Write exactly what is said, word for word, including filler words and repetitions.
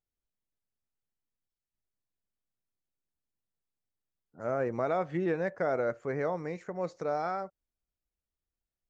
Ai, maravilha, né, cara? Foi realmente para mostrar